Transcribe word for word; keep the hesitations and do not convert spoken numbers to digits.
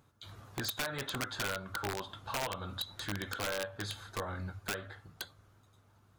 His failure to return caused Parliament to declare his throne vacant.